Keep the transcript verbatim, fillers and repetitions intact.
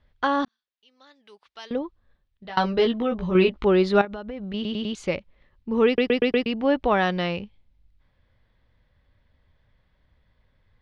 আহ, ইমান দুখ পালো। ডাম্বেলবোৰ ভৰিত পৰি যোৱাৰ বাবে বিষিছে। ভৰি দিবই পৰা নাই।